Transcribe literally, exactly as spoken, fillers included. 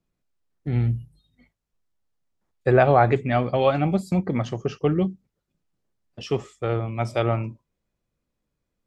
امم. لا هو عاجبني أوي. هو أنا بص ممكن ما أشوفوش كله. أشوف آه، مثلا